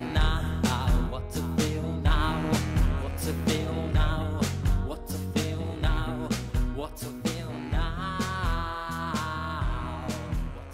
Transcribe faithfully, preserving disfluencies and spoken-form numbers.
Now, what to feel now? What to feel now? What to feel now? What to feel now?